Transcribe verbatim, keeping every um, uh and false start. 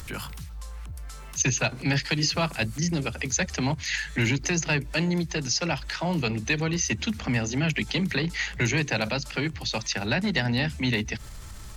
C'est ça. Mercredi soir à dix-neuf heures exactement, le jeu Test Drive Unlimited Solar Crown va nous dévoiler ses toutes premières images de gameplay. Le jeu était à la base prévu pour sortir l'année dernière, mais il a été